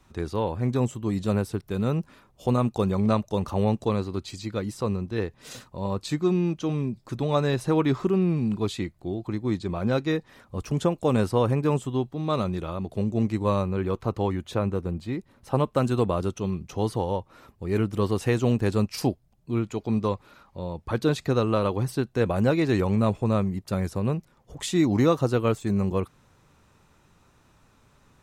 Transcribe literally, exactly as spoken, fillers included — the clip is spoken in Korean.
돼서 행정수도 이전했을 때는 호남권, 영남권, 강원권에서도 지지가 있었는데 어, 지금 좀 그동안의 세월이 흐른 것이 있고 그리고 이제 만약에 어, 충청권에서 행정수도뿐만 아니라 뭐 공공기관을 여타 더 유치한다든지 산업단지도 마저 좀 줘서 뭐 예를 들어서 세종, 대전, 축을 조금 더 어, 발전시켜달라고 했을 때 만약에 이제 영남, 호남 입장에서는 혹시 우리가 가져갈 수 있는 걸